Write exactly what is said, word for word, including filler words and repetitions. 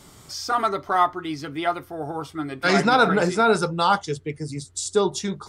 some of the properties of the other four horsemen. That he's not. He's not as obnoxious because he's still too